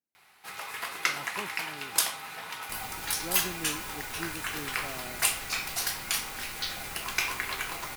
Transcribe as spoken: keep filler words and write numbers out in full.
I personally resonate with Jesus' uh,